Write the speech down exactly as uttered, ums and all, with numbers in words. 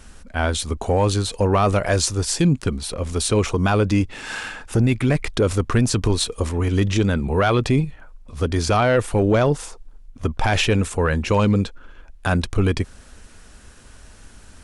as the causes, or rather as the symptoms of the social malady, the neglect of the principles of religion and morality, the desire for wealth, the passion for enjoyment, and political